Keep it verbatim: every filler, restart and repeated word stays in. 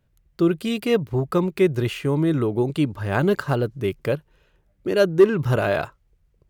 तुर्की के भूकंप के दृश्यों में लोगों की भयानक हालत देखकर मेरा दिल भर आया।